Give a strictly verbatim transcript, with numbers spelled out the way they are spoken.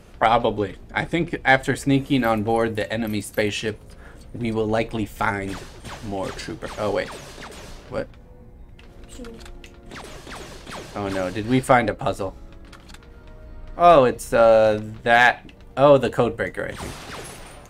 Probably. I think after sneaking on board the enemy spaceship, we will likely find more trooper. Oh, wait. What? Oh, no. Did we find a puzzle? Oh, it's, uh, that. Oh, the code breaker, I think.